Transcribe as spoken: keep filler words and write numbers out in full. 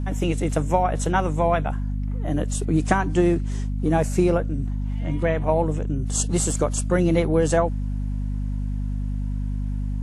I think it's, it's a vi it's another Viber, and it's you can't do, you know, feel it and, and grab hold of it. And this has got spring in it, whereas our